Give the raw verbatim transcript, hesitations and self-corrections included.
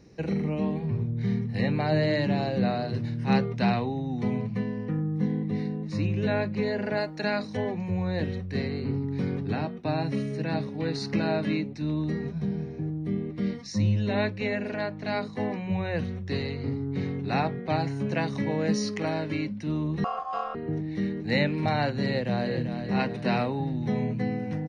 De madera al ataúd. Si la guerra trajo muerte, la paz trajo esclavitud. Si la guerra trajo muerte, la paz trajo esclavitud. De madera al ataúd.